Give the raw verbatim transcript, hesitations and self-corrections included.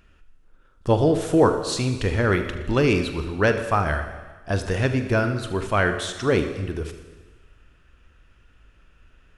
The whole fort seemed to Harry to blaze with red fire as the heavy guns were fired straight into the